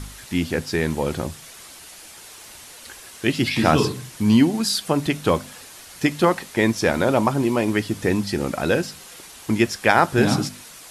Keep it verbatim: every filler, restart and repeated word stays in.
die ich erzählen wollte. Richtig krass. News von TikTok. TikTok kennst du ja, ne? Da machen die immer irgendwelche Tänzchen und alles. Und jetzt gab es, ja. es